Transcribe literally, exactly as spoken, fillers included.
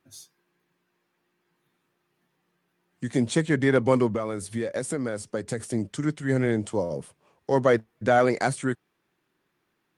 You can check your data bundle balance via S M S by texting two to three one two or by dialing asterisk